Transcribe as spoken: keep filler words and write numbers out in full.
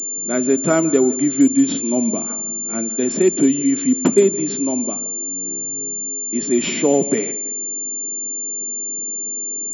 There's a time they will give you this number, and they say to you, if you pay this number, it's a sure bet.